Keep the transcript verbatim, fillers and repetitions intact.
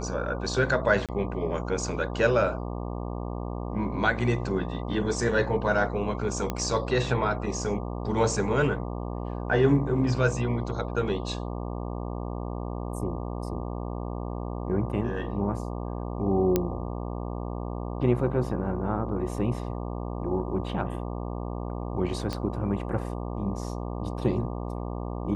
A pessoa é capaz de compor uma canção daquela magnitude e você vai comparar com uma canção que só quer chamar a atenção por uma semana, aí eu, eu me esvazio muito rapidamente. Sim, sim. Eu entendo. É. Nossa, o... que nem foi pra você, na, na adolescência, eu odiava. Hoje eu só escuto realmente pra fins de treino.